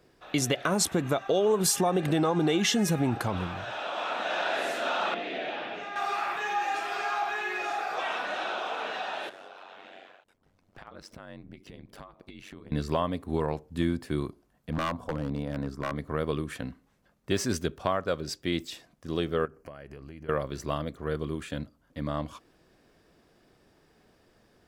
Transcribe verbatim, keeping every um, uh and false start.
is the aspect that all of Islamic denominations have in common. Palestine became top issue in Islamic world due to Imam Khomeini and Islamic Revolution. This is the part of a speech delivered by the leader of Islamic Revolution, Imam Khomeini.